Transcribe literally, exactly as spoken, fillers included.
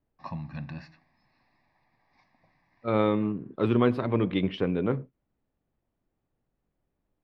kommen könntest? Ähm, also du meinst einfach nur Gegenstände, ne?